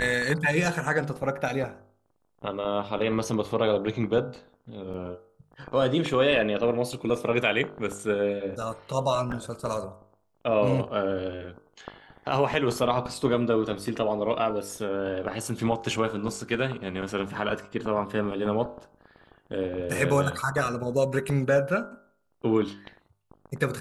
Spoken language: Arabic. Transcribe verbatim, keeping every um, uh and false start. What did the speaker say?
آه، انت ايه اخر حاجه انت اتفرجت عليها؟ انا حاليا مثلا بتفرج على بريكنج باد. هو قديم شويه يعني يعتبر مصر كلها اتفرجت عليه بس اه ده طبعا مسلسل عظمه. آه، امم آه، هو حلو الصراحه، قصته جامده وتمثيل طبعا رائع، بس آه بحس ان في مط شويه في النص كده، يعني مثلا في حلقات كتير طبعا فيها مليانه مط. تحب اقول لك آه حاجه على موضوع بريكنج باد ده؟ قول. انت